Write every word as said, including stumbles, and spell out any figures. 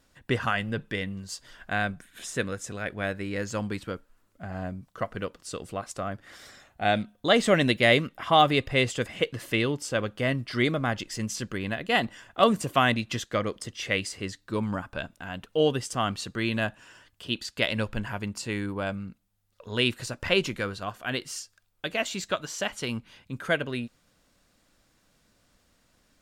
behind the bins, um, similar to like where the uh, zombies were um, cropping up sort of last time. Um, later on in the game, Harvey appears to have hit the field, so again, Dreamer magic's in Sabrina again, only to find he just got up to chase his gum wrapper. And all this time, Sabrina keeps getting up and having to um, leave because her pager goes off, and it's, I guess she's got the setting incredibly